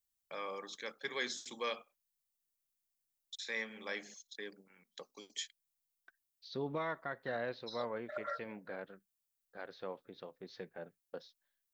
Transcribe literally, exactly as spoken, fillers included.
और उसके बाद फिर वही सुबह सेम लाइफ सेम सब कुछ। सुबह का क्या है, सुबह वही फिर से घर, घर से ऑफिस, ऑफिस से घर, बस